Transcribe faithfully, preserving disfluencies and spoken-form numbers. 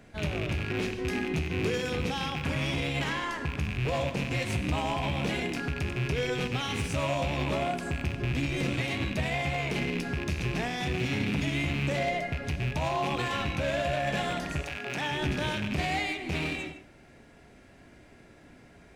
Well, now when I woke this morning, well, my soul was feeling bad, and He lifted all my burdens, and that made me